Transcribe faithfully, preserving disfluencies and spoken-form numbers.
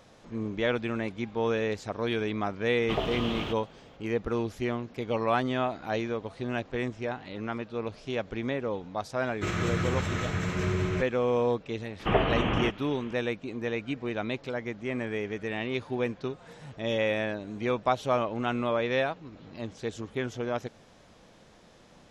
Viagro tiene un equipo de desarrollo de I más D, técnico y de producción, que con los años ha ido cogiendo una experiencia en una metodología primero basada en la agricultura ecológica, pero que la inquietud del, equi del equipo y la mezcla que tiene de veterinaria y juventud eh, dio paso a una nueva idea. Se surgieron sobre hace